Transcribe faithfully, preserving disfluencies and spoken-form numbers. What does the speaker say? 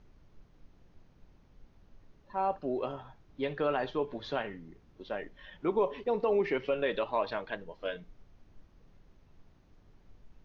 它不呃，严格来说不算鱼，不算鱼。如果用动物学分类的话，我想想看怎么分。